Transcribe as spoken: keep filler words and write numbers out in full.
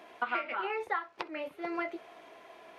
Here's Doctor Mason with